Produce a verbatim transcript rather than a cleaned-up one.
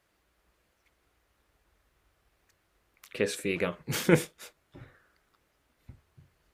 Che sfiga.